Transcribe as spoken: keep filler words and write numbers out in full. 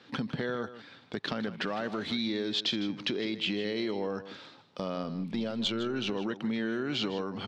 compare the kind of driver he is to, to A J or um, the Unzers or Rick Mears or